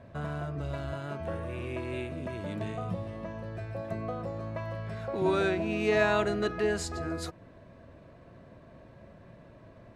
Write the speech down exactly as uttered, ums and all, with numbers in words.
Way out in the distance